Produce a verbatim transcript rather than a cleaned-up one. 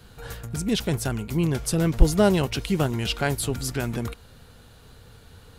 z mieszkańcami gminy celem poznania oczekiwań mieszkańców względem